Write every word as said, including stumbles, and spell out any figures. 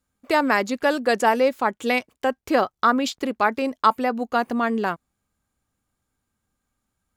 त्या मॅजिकल गजाले फाटलें तथ्य आमीश त्रिपाटीन आपल्या बुकांत मांडलां.